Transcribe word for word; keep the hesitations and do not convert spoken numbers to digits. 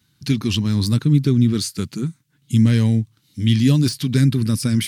tylko że mają znakomite uniwersytety i mają miliony studentów na całym świecie.